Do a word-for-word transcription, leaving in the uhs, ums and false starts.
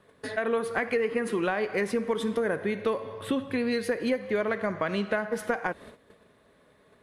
Carlos a que dejen su like, es cien por ciento gratuito, suscribirse y activar la campanita. Esta